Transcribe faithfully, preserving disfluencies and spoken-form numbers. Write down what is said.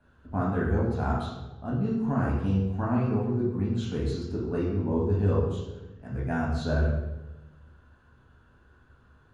Upon their hilltops, a new cry came crying over the green spaces that lay below the hills, and the gods said,